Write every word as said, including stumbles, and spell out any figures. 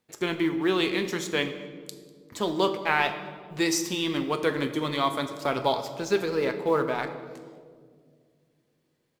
it's going to be really interesting to look at this team and what they're going to do on the offensive side of the ball, specifically at quarterback.